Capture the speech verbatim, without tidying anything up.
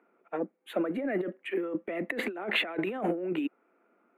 आप समझिए ना, जब पैंतीस लाख शादियां होंगी